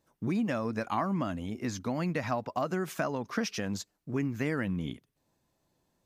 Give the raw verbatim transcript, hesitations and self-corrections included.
We know that our money is going to help other fellow Christians when they're in need.